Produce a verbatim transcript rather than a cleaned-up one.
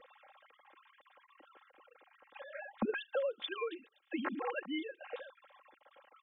Ну что, Джой, ты молодец.